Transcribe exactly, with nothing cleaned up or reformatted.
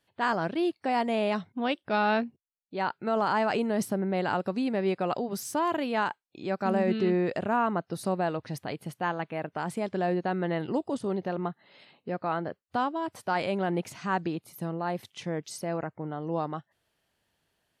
Täällä on Riikka ja Neea. Moikka! Ja me ollaan aivan innoissamme. Meillä alkoi viime viikolla uusi sarja, joka mm-hmm. löytyy Raamattu-sovelluksesta itse asiassa tällä kertaa. Sieltä löytyy tämmöinen lukusuunnitelma, joka on tavat tai englanniksi habits. Se on Life Church-seurakunnan luoma